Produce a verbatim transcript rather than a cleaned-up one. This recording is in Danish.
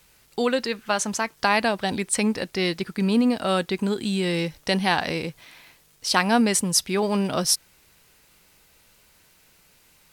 Ole, det var som sagt dig, der oprindeligt tænkte, at det, det kunne give mening at dykke ned i øh, den her øh, genre med sådan spion og